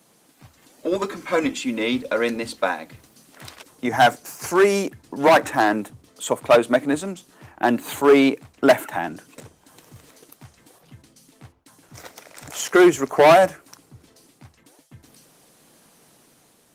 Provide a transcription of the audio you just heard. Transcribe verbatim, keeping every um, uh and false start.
All the components you need are in this bag. You have three right-hand soft close mechanisms and three left-hand. Screws required.